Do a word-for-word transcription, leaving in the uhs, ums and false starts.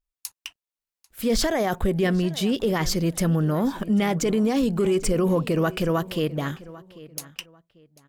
Biacara ya kwendia miji igacirite muno na Njeri nĩahingũrĩte rũhonge rwake rwa kenda.